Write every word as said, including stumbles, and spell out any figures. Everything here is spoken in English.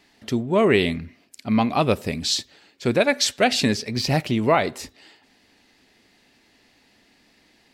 to worrying, among other things. So that expression is exactly right.